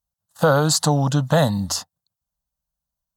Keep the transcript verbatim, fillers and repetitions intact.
First order bend.